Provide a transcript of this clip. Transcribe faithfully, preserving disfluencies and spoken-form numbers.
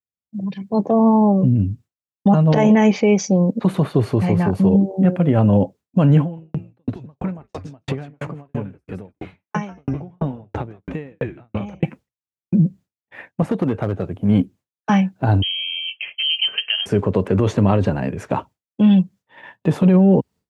なるほど。うん。もったいあのない精神みそうそうそうそうそうたいな。うそうそう。やっぱりーん。あの、ま、日本と、ま、これまた、ま、違いも含まれるんですけど、やっはい。ぱりご飯を食べて、あの、ええ。うん、ま、外で食べた時に、はい。あんすることってどうしてもあるじゃないですか。うん。で、それを